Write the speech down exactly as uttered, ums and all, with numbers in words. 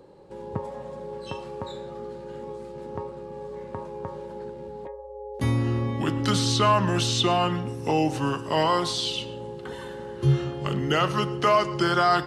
With the summer sun over us, I never thought that I